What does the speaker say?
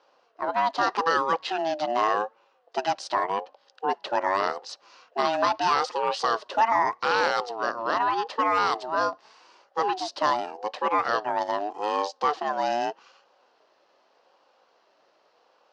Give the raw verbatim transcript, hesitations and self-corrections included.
And we're going to talk about what you need to know to get started with Twitter ads. Now, you might be asking yourself, Twitter ads? Why do I need Twitter ads? Well, let me just tell you, the Twitter algorithm is definitely